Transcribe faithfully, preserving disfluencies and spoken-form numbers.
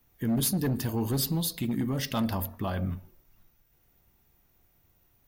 Wir müssen dem Terrorismus gegenüber standhaft bleiben.